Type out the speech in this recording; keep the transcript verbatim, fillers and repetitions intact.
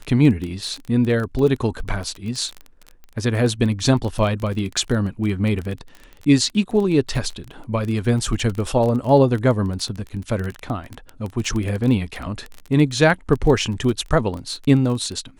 communities in their political capacities, as it has been exemplified by the experiment we have made of it, is equally attested by the events which have befallen all other governments of the Confederate kind, of which we have any account, in exact proportion to its prevalence in those systems.